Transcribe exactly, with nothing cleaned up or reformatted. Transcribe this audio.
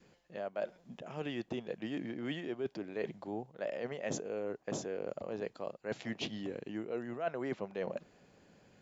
Yeah, but how do you think that do you were you able to let go? Like I mean as a as a what is that called refugee ah you you run away from them what